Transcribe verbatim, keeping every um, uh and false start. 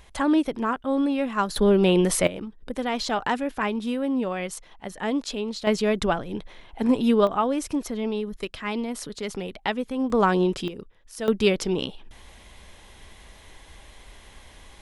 Tell me that not only your house will remain the same, but that I shall ever find you and yours as unchanged as your dwelling, and that you will always consider me with the kindness which has made everything belonging to you so dear to me.